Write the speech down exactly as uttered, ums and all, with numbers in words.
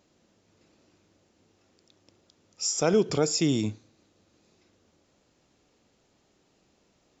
салют россии